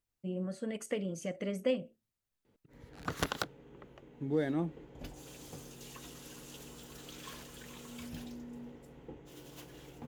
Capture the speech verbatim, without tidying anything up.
Vivimos una experiencia tres D. Bueno.